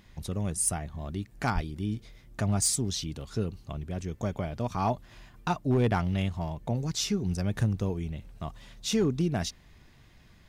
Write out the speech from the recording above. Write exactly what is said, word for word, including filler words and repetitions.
这拢会使吼，你介意你感觉舒适就好哦，你不要觉得怪怪的都好啊。有的人呢吼，讲我手唔知要放倒位呢哦，手你若是